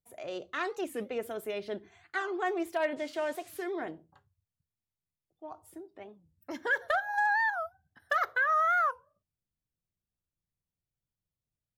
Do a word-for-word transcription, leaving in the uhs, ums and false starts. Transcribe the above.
a anti-simping association. And when we started the show, I was like, Simran, what's simping?